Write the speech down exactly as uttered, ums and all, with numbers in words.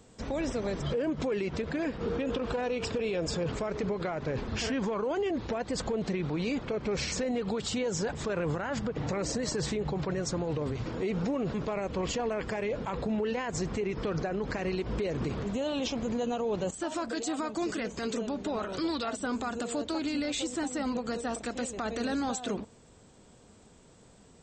În politică, pentru că are experiență foarte bogată. Și Voronin poate să contribui, totuși, să negocieze fără vrajbă Transnistria să fie în componența Moldovei. E bun împăratul celor care acumulează teritorii, dar nu care le pierde. Să facă ceva concret pentru popor, nu doar să împartă fotoliile și să se îmbogățească pe spatele nostru.